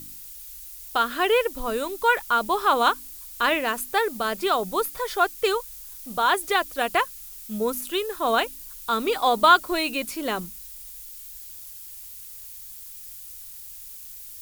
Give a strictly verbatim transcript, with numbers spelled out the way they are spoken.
পাহাড়ের ভয়ঙ্কর আবহাওয়া আর রাস্তার বাজে অবস্থা সত্ত্বেও বাস যাত্রাটা মসৃণ হওয়ায় আমি অবাক হয়ে গেছিলাম!